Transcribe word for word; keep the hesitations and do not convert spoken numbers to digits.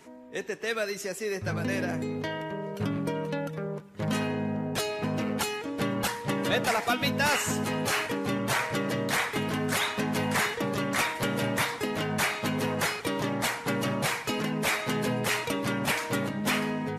Este tema dice así, de esta manera. Meta las palmitas.